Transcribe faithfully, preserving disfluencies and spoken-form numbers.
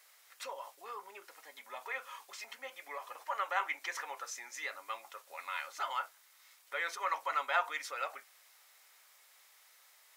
Toa, wewe mwenyewe utapata jibu lako. Kwa hiyo usinitumie jibu lako. Nakupa namba yangu in case kama utasinzia, namba yangu utakuwa nayo. Sawa? Kwa hiyo sio nakupa namba yako ili swali lako